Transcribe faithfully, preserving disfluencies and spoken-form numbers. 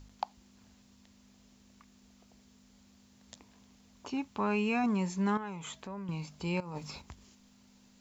типа я не знаю что мне сделать